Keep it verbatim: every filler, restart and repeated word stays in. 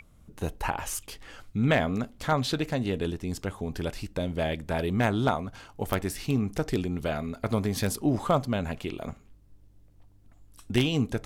The Task. Men kanske det kan ge dig lite inspiration till att hitta en väg däremellan och faktiskt hinta till din vän att någonting känns oskönt med den här killen. Det är inte ett